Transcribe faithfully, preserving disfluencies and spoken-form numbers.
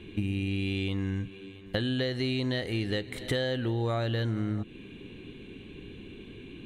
الذين إذا اكتالوا على الناس